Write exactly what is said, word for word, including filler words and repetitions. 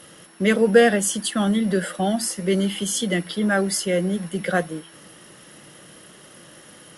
Mérobert est situé en Île-de-France et bénéficie d'un climat océanique dégradé.